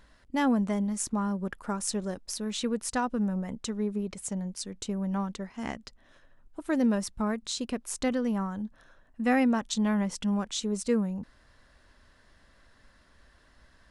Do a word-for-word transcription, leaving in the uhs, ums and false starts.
Now and then a smile would cross her lips, or she would stop a moment to reread a sentence or two and nod her head. But for the most part, she kept steadily on, very much in earnest in what she was doing.